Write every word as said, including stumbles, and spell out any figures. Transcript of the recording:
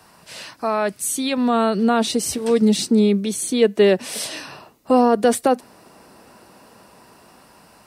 Тема нашей сегодняшней беседы достаточно